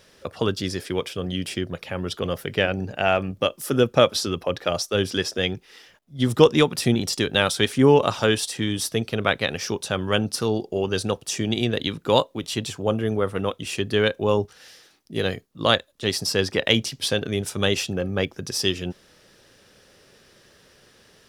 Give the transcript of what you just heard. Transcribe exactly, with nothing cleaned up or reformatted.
Apologies if you're watching on YouTube, my camera's gone off again. Um, but for the purpose of the podcast, those listening, you've got the opportunity to do it now. So if you're a host who's thinking about getting a short-term rental, or there's an opportunity that you've got, which you're just wondering whether or not you should do it, well, you know, like Jason says, get eighty percent of the information, then make the decision.